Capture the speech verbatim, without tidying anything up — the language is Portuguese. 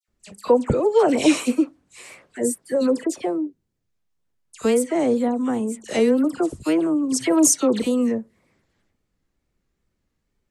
Comprou, eu vou, né. Mas eu nunca tinha pois é, jamais. Aí eu nunca fui, não tinha uma sobrinha.